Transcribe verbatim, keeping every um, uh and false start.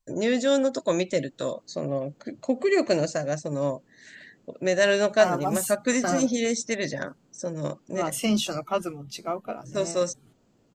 入場のとこ見てると、その、く国力の差が、その、メダルの数あ、に、まあ、まあ、す確実に比例してるじゃん。その、まあ、ね、選手の数も違うからそうそうね。